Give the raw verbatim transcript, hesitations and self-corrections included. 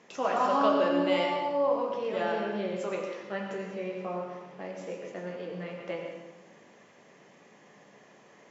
So I circled the net. Oh, okay, yeah. okay, okay. So wait, one, two, three, four, five, six, seven, eight, nine, ten.